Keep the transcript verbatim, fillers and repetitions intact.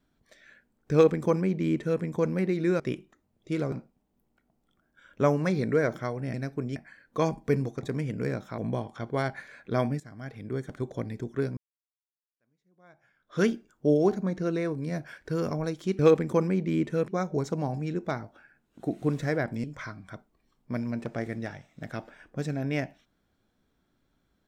เธอเป็นคนไม่ดีเธอเป็นคนไม่ได้เลือกติที่เราเราไม่เห็นด้วยกับเขาเนี่ยนะคุณยิ่งก็เป็นปกติจะไม่เห็นด้วยกับเขาผมบอกครับว่าเราไม่สามารถเห็นด้วยกับทุกคนในทุกเรื่องแต่ไม่ใช่ว่าเฮ้ยโอ้ทำไมเธอเลวอย่างเงี้ยเธอเอาอะไรคิดเธอเป็นคนไม่ดีเธอว่าหัวสมองมีหรือเปล่าคุณใช้แบบนี้พังครับมันมันจะไปกันใหญ่นะครับเพราะฉะนั้นเนี่ย